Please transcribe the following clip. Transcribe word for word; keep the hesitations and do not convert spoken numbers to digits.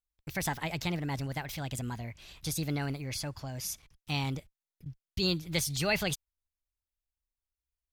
first off, I, I can't even imagine what that would feel like as a mother, just even knowing that you're so close and being this joyful